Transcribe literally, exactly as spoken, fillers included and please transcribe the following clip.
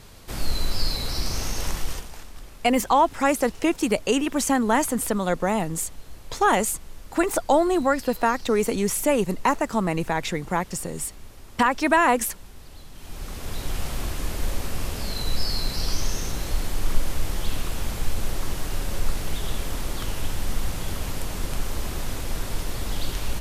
And is all priced at fifty to eighty percent less than similar brands. Plus, Quince only works with factories that use safe and ethical manufacturing practices. Pack your bags.